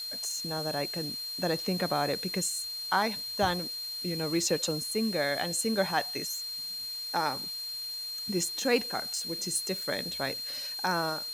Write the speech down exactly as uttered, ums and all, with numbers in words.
It's now that I can that I think about it, because I've done you know research on Singer, and Singer had this um, these trade cards, which is different, right? Uh,